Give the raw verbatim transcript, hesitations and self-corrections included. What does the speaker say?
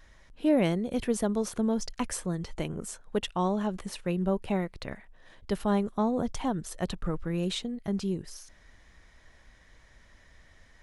Herein it resembles the most excellent things, which all have this rainbow character, defying all attempts at appropriation and use.